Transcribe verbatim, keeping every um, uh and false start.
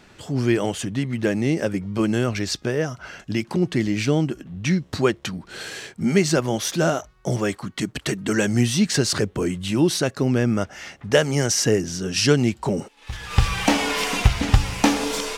Trouvez en ce début d'année, avec bonheur j'espère, les contes et légendes du Poitou. Mais avant cela, on va écouter peut-être de la musique, ça serait pas idiot, ça quand même. Damien seize, Jeune et con.